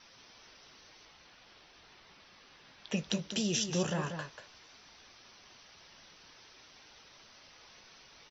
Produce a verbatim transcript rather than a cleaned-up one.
Ты тупишь, дурак.